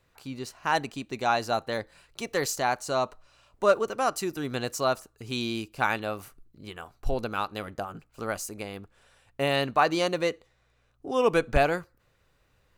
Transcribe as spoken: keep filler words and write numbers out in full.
He just had to keep the guys out there, get their stats up. But with about two, three minutes left, he kind of, you know, pulled them out and they were done for the rest of the game. And by the end of it, a little bit better.